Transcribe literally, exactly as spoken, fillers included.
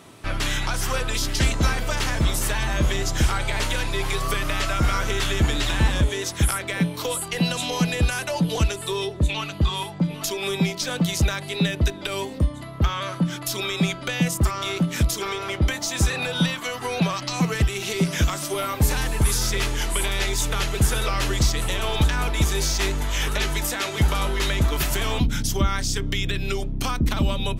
I swear the street life will have you savage. I got young niggas for that, I'm out here living lavish. I got caught in the morning, I don't wanna go, wanna go. Too many junkies knocking at the door. Uh, too many bands to get, too many bitches in the living room I already hit. I swear I'm tired of this shit, but I ain't stopping till I reach it. Elm Audis and shit. Every time we bout, we make a film. Swear I should be the new Pac, how I'm a